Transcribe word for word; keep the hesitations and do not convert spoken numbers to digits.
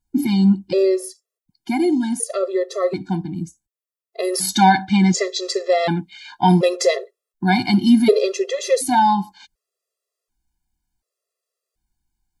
thing is get a list of your target companies and start paying attention to them on LinkedIn, right? And even introduce yourself.